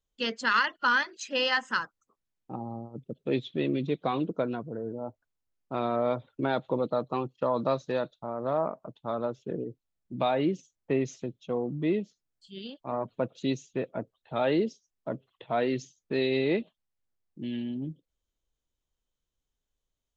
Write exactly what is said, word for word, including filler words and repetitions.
क्या, चार पाँच छह या सात? आ, तब तो इसमें मुझे काउंट करना पड़ेगा। आ, मैं आपको बताता हूँ, चौदह से अठारह, अठारह से बाईस, तेईस से चौबीस, जी। आ, पच्चीस से अट्ठाईस, अट्ठाईस से हम्म,